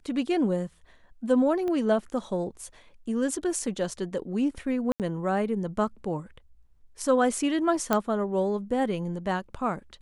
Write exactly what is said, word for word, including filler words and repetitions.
To begin with, the morning we left the Holts, Elizabeth suggested that we three women ride in the buckboard. So I seated myself on a roll of bedding in the back part.